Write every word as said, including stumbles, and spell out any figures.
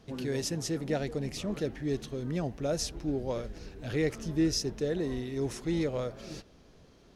Avec S N C F Gare et Connexion qui a pu être mis en place pour réactiver cette aile et offrir